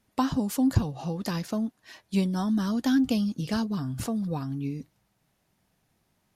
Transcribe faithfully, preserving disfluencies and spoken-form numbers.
八號風球好大風，元朗牡丹徑而家橫風橫雨